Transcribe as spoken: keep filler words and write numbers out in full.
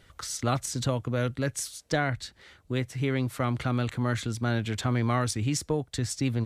lots to talk about. Let's start with hearing from Clonmel Commercial's manager Tommy Morrissey. He spoke to Stephen